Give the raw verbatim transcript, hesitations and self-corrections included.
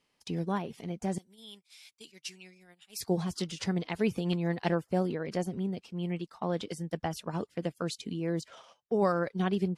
to your life. And it doesn't mean that your junior year in high school has to determine everything and you're an utter failure. It doesn't mean that community college isn't the best route for the first two years or not even